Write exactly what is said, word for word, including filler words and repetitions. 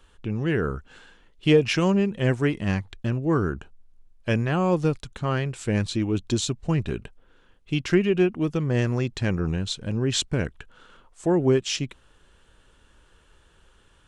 and rear. He had shown in every act and word. And now that the kind fancy was disappointed, he treated it with a manly tenderness and respect, for which she